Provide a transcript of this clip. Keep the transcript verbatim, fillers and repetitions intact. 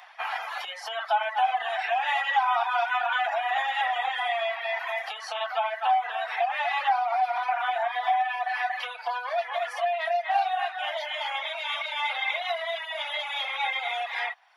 किस कदर हैरान है, किस कदर हैरान है कि खोट से